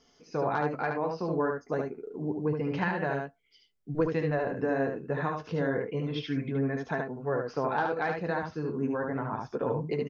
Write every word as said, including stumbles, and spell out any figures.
So I've I've also worked like w- within Canada, within the, the the healthcare industry doing this type of work. So I I could absolutely work in a hospital. It,